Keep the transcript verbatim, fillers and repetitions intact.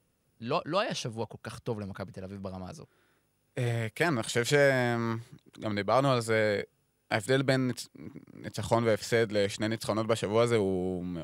לא, לא היה שבוע כל כך טוב למכבי תל אביב ברמה הזו. כן, אני חושב שגם דיברנו על זה, ההבדל בין ניצחון והפסד לשני ניצחונות בשבוע הזה הוא